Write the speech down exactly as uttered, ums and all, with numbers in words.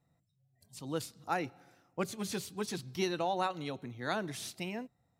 So listen, I let's, let's just let's just get it all out in the open here. I understand